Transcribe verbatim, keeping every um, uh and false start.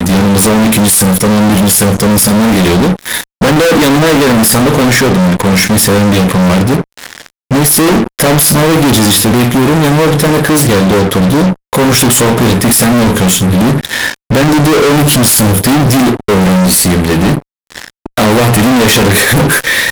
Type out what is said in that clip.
Yanımıza on ikinci sınıftan, on birinci sınıftan insanlar geliyordu. Ben de yanına gelen insanla konuşuyordum. Yani konuşmayı seven bir yapım vardı. Neyse tam sınava gireceğiz işte, bekliyorum. Yanıma bir tane kız geldi, oturdu. Konuştuk, sohbet ettik. Sen ne okuyorsun dedi. Ben dedi on ikinci sınıftayım, dil öğrencisiyim dedi. Allah dedim, yaşadık.